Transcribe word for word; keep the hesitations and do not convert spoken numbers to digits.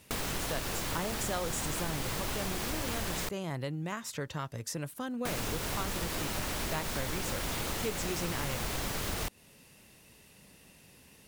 Studies. I X L is designed to help them really understand and master topics in a fun way with positive feedback. Backed by research. Kids using I X L.